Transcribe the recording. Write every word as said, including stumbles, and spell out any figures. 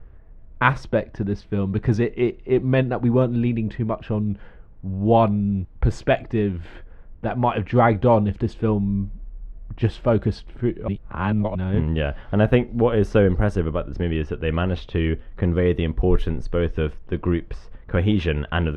aspect to this film, because it, it, it meant that we weren't leaning too much on one perspective that might have dragged on if this film just focused through and not know. Yeah, and I think what is so impressive about this movie is that they managed to convey the importance both of the group's cohesion and of